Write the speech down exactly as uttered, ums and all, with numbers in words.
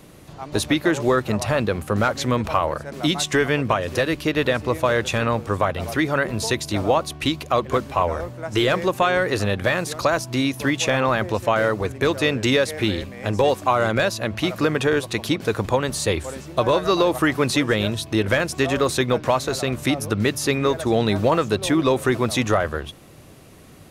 The speakers work in tandem for maximum power, each driven by a dedicated amplifier channel providing three hundred sixty watts peak output power. The amplifier is an advanced Class D three-channel amplifier with built-in D S P and both R M S and peak limiters to keep the components safe. Above the low-frequency range, the advanced digital signal processing feeds the mid-signal to only one of the two low-frequency drivers.